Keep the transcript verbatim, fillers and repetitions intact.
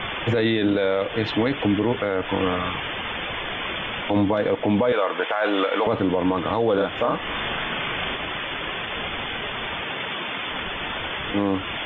زي اسمه ايه الكمبرو الكومبايلر بتاع لغه البرمجه، هو ده صح؟ امم